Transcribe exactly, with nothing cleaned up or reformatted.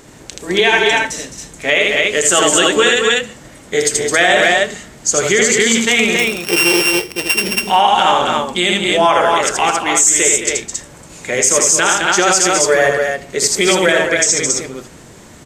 reactant. Okay, it's a liquid, it's red. So here's the key thing, um, in water, it's aqueous state. Okay, so it's not just phenol red, it's phenol red mixing with